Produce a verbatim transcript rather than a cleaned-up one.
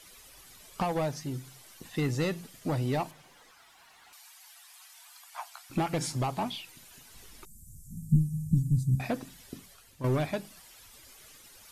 قواسي في زد وهي ناقص سبعطاش واحد وواحد